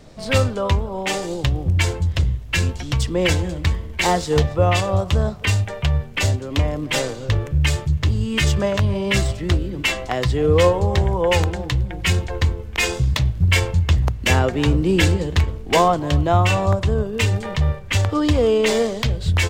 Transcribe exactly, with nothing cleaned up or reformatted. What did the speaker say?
Alone, treat each man as your brother, and remember each man's dream as your own. Now we need one another, oh yes,